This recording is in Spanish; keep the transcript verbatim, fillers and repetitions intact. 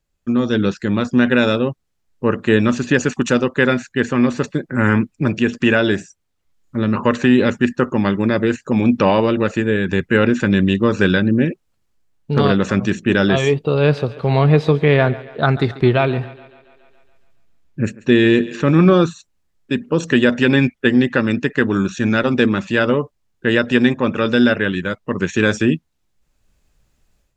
uno de los que más me ha agradado, porque no sé si has escuchado que eran, que son los soste- am, antiespirales. A lo mejor sí has visto como alguna vez como un top o algo así de, de peores enemigos del anime sobre No, los no, no he antiespirales. visto de eso. ¿Cómo es eso que an- antiespirales? Este, son unos tipos que ya tienen técnicamente que evolucionaron demasiado, que ya tienen control de la realidad, por decir así.